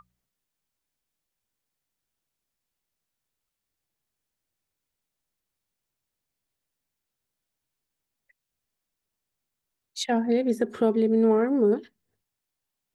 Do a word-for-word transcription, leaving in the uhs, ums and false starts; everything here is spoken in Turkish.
Şahle, vize problemin var mı?